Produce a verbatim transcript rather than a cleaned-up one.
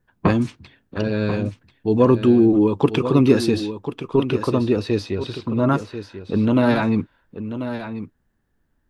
فاهم. آه وبرضو كرة القدم دي اساسي. كرة القدم دي اساسي اساسي ان انا ان انا يعني